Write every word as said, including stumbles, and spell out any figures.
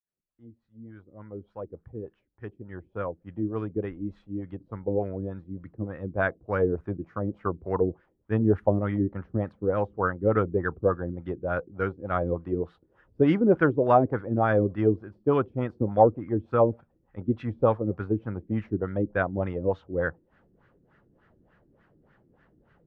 E C U is almost like a pitch, pitching yourself. You do really good at E C U, get some bowl wins, you become an impact player through the transfer portal. Then your final year, you can transfer elsewhere and go to a bigger program and get that those N I L deals. So even if there's a lack of N I L deals, it's still a chance to market yourself and get yourself in a position in the future to make that money elsewhere.